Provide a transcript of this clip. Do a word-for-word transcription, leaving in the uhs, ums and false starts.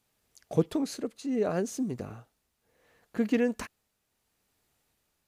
고통스럽지 않습니다. 그 길은 다